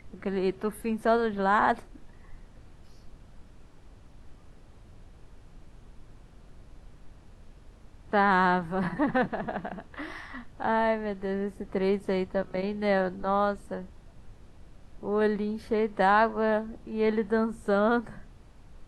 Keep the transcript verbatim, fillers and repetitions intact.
Aquele tufinho só dos lados. Tava. Ai, meu Deus, esse três aí também, né? Nossa, o olhinho cheio d'água e ele dançando.